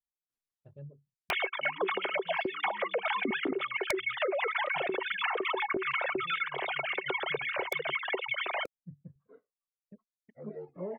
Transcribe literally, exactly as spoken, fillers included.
Efendim.